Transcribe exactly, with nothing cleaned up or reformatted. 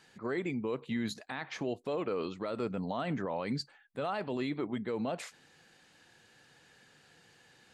grading book used actual photos rather than line drawings, then I believe it would go much